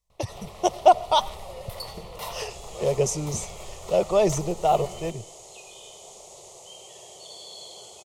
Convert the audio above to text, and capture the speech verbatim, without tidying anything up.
يا جاسوس. لا كويس ان انت عرفتني.